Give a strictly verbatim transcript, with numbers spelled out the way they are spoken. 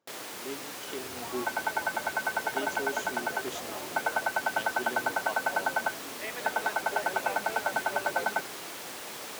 Lim Kim Boon, Rachel Sri Krishna, and William Farquhar.